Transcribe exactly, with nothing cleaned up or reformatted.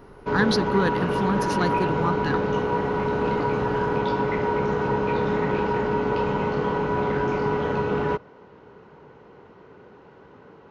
Arms are good. Influence is likely to want them.